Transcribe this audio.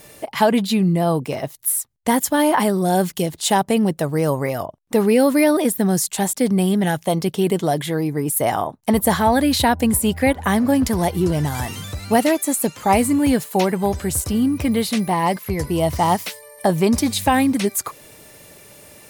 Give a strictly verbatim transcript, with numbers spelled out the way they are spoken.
How did you know gifts? That's why I love gift shopping with The RealReal. The RealReal is the most trusted name in authenticated luxury resale. And it's a holiday shopping secret I'm going to let you in on. Whether it's a surprisingly affordable, pristine condition bag for your B F F, a vintage find that's cool.